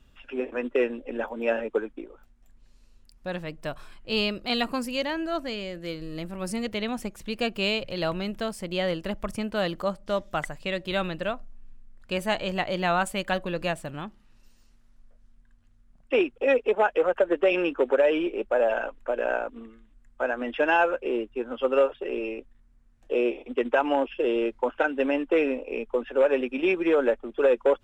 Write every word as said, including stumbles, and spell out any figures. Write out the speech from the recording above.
específicamente en, en las unidades de colectivos. Perfecto. Eh, en los considerandos de, de la información que tenemos se explica que el aumento sería del tres por ciento del costo pasajero kilómetro, que esa es la, es la base de cálculo que hacen, ¿no? Sí, es, es bastante técnico por ahí eh, para, para, para mencionar. Eh, si nosotros eh, eh, intentamos eh, constantemente eh, conservar el equilibrio, la estructura de costos